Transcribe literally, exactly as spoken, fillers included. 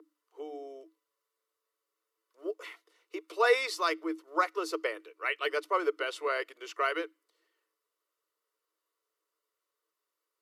who he plays like with reckless abandon, right? Like that's probably the best way I can describe it.